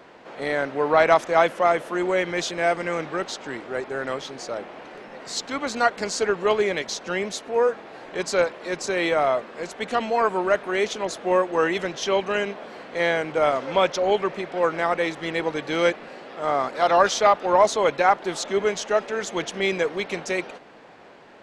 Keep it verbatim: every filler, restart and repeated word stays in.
And we're right off the I five freeway, Mission Avenue and Brook Street, right there in Oceanside. Scuba's not considered really an extreme sport. It's a, it's a, uh, it's become more of a recreational sport where even children and uh, much older people are nowadays being able to do it. Uh, at our shop, we're also adaptive scuba instructors, which mean that we can take